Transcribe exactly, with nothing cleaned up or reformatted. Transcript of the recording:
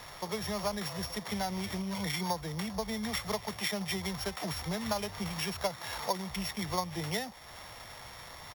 związany z dyscyplinami zimowymi, bowiem już w roku tysiąc dziewięćset ósmym na letnich Igrzyskach Olimpijskich w Londynie